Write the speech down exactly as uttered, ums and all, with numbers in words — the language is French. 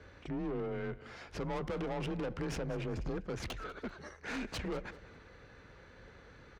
Lui, euh, ça m'aurait pas dérangé de l'appeler Sa Majesté, parce que, tu vois...